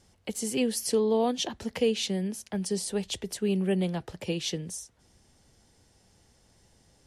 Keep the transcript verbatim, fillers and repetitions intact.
It is used to launch applications and to switch between running applications.